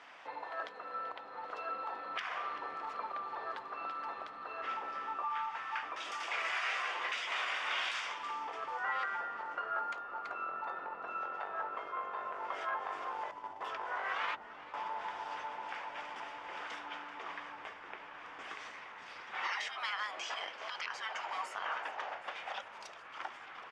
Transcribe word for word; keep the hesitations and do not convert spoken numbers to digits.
还是没问题，你就打算出公司了？